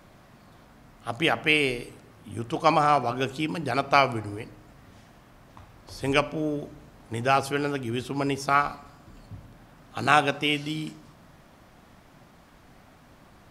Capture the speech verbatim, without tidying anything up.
අපි අපේ යුතුයකම හා වගකීම ජනතාව වෙනුවෙන් සිංගප්පූරු නිදහස් වෙළඳ ගිවිසුම නිසා අනාගතයේදී